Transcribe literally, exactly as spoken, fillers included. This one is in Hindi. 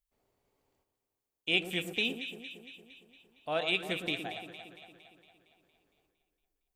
एक फिफ्टी और एक फिफ्टी फाइव।